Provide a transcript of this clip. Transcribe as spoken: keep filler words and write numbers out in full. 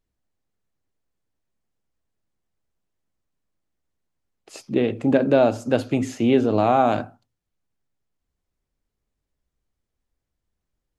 É, tem da- das, das princesas lá.